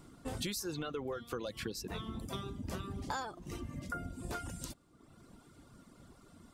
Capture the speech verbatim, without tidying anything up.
Juice is another word for electricity. Oh.